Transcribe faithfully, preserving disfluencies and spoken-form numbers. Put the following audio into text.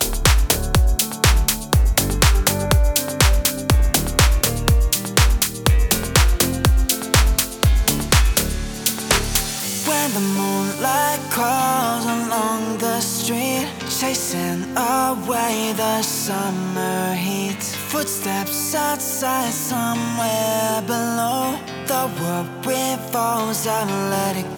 When the moonlight crawls along the street, chasing away the summer heat. Footsteps outside, somewhere below. The world revolves, I've let it